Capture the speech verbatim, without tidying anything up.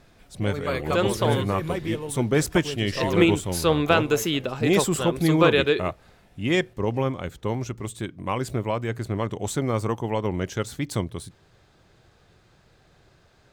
Sme v Euro, som, som bezpečnejší, lebo som... Som vände sida i Tottenham. Nie sú schopní urobiť. A je problém aj v tom, že proste mali sme vlády, aké sme mali, to osemnásť rokov vládol Mečer s Ficom, to si...